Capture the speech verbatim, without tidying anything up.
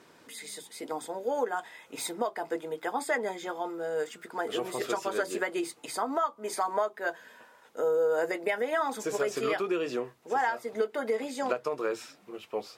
c'est dans son rôle, hein. Il se moque un peu du metteur en scène, hein. Jérôme, euh, je sais plus comment, Jean-François, Jean-François Sivadier, il, il s'en moque, mais il s'en moque euh, avec bienveillance, on pourrait dire. C'est ça, c'est de l'autodérision. Voilà, c'est, c'est de l'autodérision. De la tendresse, moi je pense.